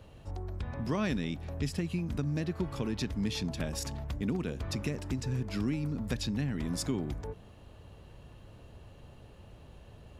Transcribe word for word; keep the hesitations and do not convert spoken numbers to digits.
Bryony is taking the medical college admission test in order to get into her dream veterinarian school.